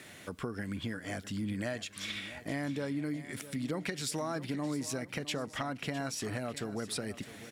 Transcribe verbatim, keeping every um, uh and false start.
our programming here at the Union Edge. And, uh, you know, if you don't catch us live, you can always uh, catch our podcast and head out to our website at the